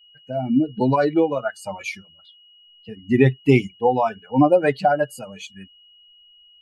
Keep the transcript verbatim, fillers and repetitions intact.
Tamam mı? Dolaylı olarak savaşıyorlar. Yani direkt değil, dolaylı. Ona da vekalet savaşı dedi.